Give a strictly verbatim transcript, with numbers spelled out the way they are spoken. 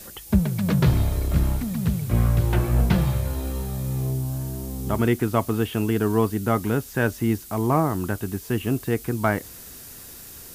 Dominica's opposition leader Rosie Douglas says he is alarmed at the decision taken by